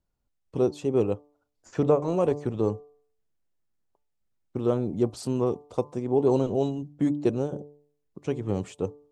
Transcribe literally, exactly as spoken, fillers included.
Pra- şey böyle. Kürdan var ya, kürdan. Kürdanın yapısında tatlı gibi oluyor. Onun, onun büyüklerini uçak yapıyorum işte.